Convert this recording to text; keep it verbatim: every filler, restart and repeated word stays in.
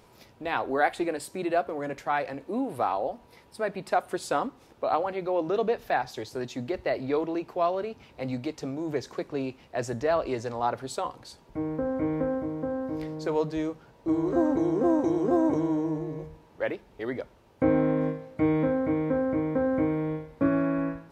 Now, we're actually going to speed it up and we're going to try an oo vowel. This might be tough for some, but I want you to go a little bit faster so that you get that yodely quality and you get to move as quickly as Adele is in a lot of her songs. So we'll do ooh. Ready? Here we go.